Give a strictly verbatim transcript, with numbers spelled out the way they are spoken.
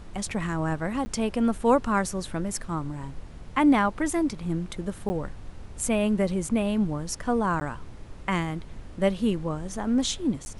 Estra, however, had taken the four parcels from his comrade, and now presented him to the four, saying that his name was Kalara, and that he was a machinist.